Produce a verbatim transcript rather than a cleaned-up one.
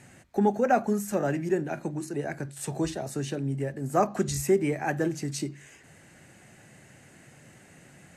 kuma ko da kun saurari bidiyon da aka gutsure aka sako shi a social media din za ku ji sai da ya adalce ce